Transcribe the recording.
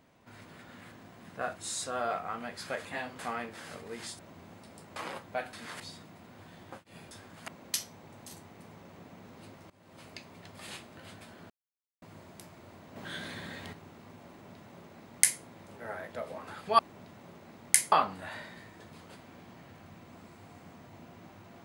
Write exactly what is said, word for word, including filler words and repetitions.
That's, uh, I expect can find at least bad tips. Alright, dot one. One. One.